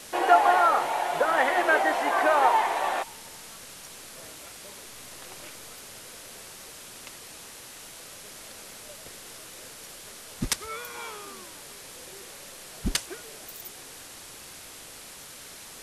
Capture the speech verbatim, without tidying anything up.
Tama! Dahin natin si Cup!